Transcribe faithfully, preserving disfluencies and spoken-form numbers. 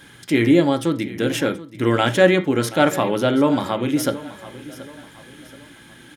स्टेडियमाचो दिग्दर्शक द्रोणाचार्य पुरस्कार फावो जाल्लो महाबली सत्ता